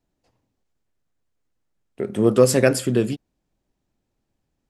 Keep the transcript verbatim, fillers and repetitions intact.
Du, du hast ja ganz viele Videos